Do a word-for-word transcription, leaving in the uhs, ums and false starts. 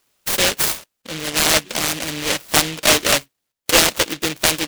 fit when you're allowed on and you're fund, uh, uh, the app that you've been funded